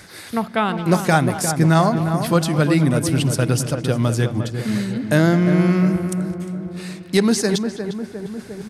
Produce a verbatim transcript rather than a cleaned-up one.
Noch gar nichts. Noch gar nichts, genau. genau. Ich wollte überlegen in der Zwischenzeit, das klappt ja immer sehr gut. Mhm. Ähm, ihr müsst ja